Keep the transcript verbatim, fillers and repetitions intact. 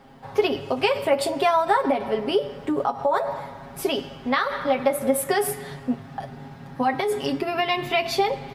three. Okay, fraction क्या होगा? That will be two upon three. Now let us discuss what is equivalent fraction.